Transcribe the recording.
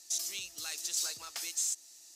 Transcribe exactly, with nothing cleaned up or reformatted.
Street life just like my bitch.